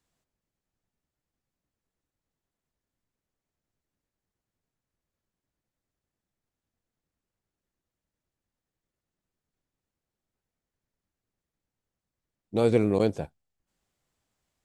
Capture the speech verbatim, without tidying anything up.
No, es de los noventa.